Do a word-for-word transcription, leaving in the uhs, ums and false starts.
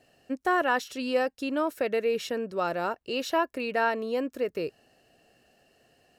अन्ताराष्ट्रिय किनो फेडरेशन् द्वारा एषा क्रीडा नियन्त्र्यते।